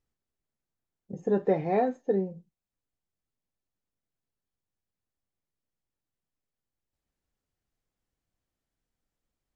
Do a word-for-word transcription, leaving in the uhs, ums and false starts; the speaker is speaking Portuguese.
Extraterrestre?